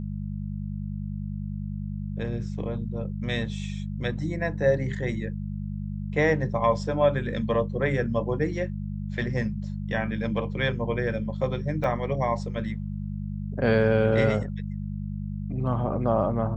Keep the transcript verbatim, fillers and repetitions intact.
آه، السؤال ده ماشي. مدينة تاريخية كانت عاصمة للإمبراطورية المغولية في الهند، يعني الإمبراطورية المغولية لما خدوا الهند عملوها عاصمة ليهم. إيه هي آه، المدينة؟ أنا أنا أنا